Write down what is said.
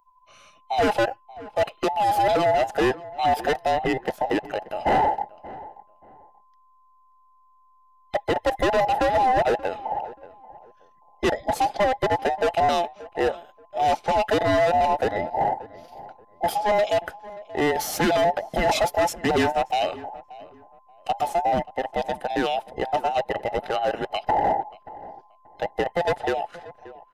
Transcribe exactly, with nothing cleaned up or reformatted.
या फिर एक इमेज को यूज करके एक सबमिट करता हूँ। उससे एक साइलेंट कॉन्शियसनेस भेज देता है तो सबमिट परपज ऑफ ऑफ यहाँ पर परपज ऑफ तो परपज ऑफ